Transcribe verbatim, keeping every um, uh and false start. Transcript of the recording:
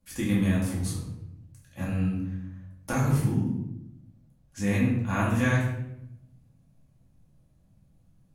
tegen mij aan het voelen. En dat gevoel, zijn aanraking,